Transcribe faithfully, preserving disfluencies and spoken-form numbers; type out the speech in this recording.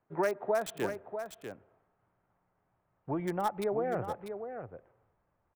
Great question. Great question. Will you not be aware of it? Will you not be aware of it?